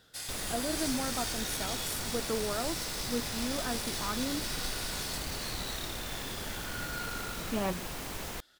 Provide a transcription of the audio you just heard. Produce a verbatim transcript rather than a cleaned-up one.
a little bit more about themselves with the world, with you as the audience? Yeah.